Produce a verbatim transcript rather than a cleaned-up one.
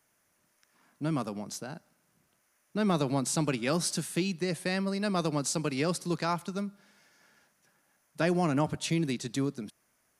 No mother wants that. No mother wants somebody else to feed their family. No mother wants somebody else to look after them. They want an opportunity to do it themselves.